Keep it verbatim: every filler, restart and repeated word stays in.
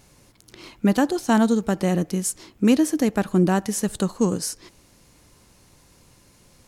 Μετά το θάνατο του πατέρα της, μοίρασε τα υπάρχοντά της σε φτωχούς.